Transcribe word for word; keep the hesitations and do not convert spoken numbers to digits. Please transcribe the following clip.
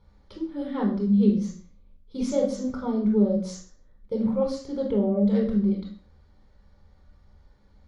Taking her hand in his, he said some kind words, then crossed to the door and opened it.